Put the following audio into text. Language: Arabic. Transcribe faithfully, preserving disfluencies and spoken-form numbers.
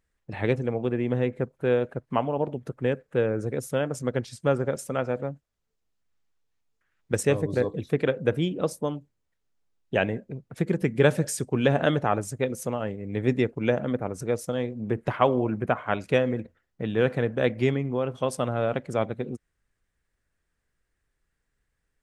الحاجات اللي موجوده دي، ما هي كانت كانت معموله برضو بتقنيات آه، ذكاء اصطناعي، بس ما كانش اسمها ذكاء اصطناعي ساعتها. بس هي اه الفكره بالظبط. الفكره ده في اصلا، يعني فكره الجرافيكس كلها قامت على الذكاء الاصطناعي. النفيديا كلها قامت على الذكاء الاصطناعي بالتحول بتاعها الكامل، اللي كانت بقى الجيمنج، وقالت خلاص انا هركز على الذكاء